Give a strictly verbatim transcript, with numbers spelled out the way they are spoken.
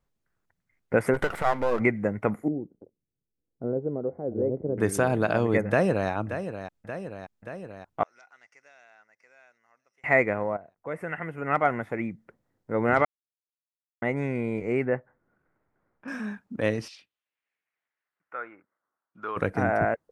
أسئلتك صعبة جدا، طب قول. أنا لازم أروح أذاكر دي ال- سهلة بعد أوي، كده. الدايرة يا عم. اه لا، انا كده انا كده النهارده في حاجه. هو كويس ان احنا مش بنلعب على المشاريب. لو بنلعب على يعني ايه ده. ماشي. طيب. دورك انت.